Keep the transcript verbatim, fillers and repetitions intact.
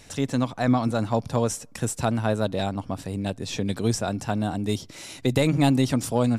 trete noch einmal unseren Haupthost Chris Tannheiser, der nochmal verhindert ist. Schöne Grüße an Tanne, an dich. Wir denken an dich und freuen uns